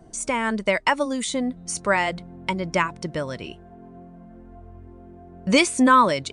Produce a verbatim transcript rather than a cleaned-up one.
stand their evolution, spread, and adaptability. This knowledge